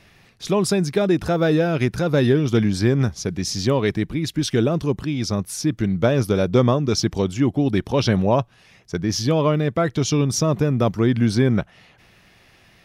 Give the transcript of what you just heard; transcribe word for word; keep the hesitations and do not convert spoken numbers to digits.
Selon le syndicat des travailleurs et travailleuses de l'usine, cette décision aurait été prise puisque l'entreprise anticipe une baisse de la demande de ses produits au cours des prochains mois. Cette décision aura un impact sur une centaine d'employés de l'usine.